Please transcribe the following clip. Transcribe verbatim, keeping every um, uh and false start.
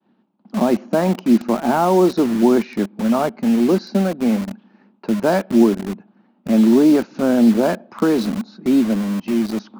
I thank you for hours of worship when I can listen again to that word and reaffirm that presence even in Jesus Christ.